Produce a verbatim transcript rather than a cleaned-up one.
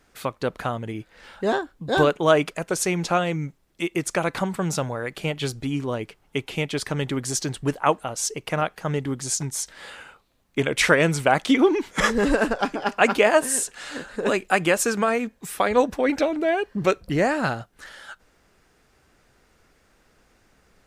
fucked up comedy. Yeah, yeah. But like at the same time, it, it's got to come from somewhere. It can't just be like, it can't just come into existence without us. It cannot come into existence in a trans vacuum. I guess. Like, I guess is my final point on that. But yeah.